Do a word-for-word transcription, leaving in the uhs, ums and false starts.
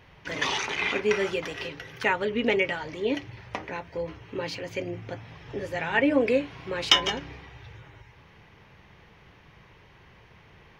अभी तो ये देखें चावल भी मैंने डाल दिए हैं और आपको माशाल्लाह से नज़र आ रहे होंगे माशाल्लाह।